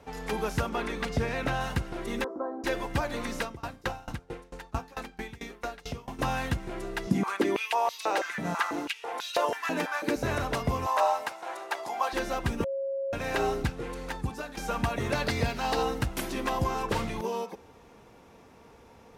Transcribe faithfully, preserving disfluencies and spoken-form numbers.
Ugasamba ni kuchena inafanje kuphatikiza manta. I can't believe that you're mine. Even you are umane mekezela magolo kumacheza bwino lea kuzandisa malira diana mtima wako ni woko.